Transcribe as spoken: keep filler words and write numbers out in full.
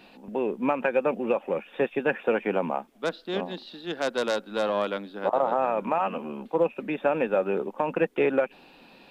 bu məntəqədən uzaqlaş, seçkidə iştirak eləmə. Bəs deyirdiniz, sizi hədələdilər, ailənizi hədələdilər. Ha, mən prosto bilsən necədir, konkret deyirlər.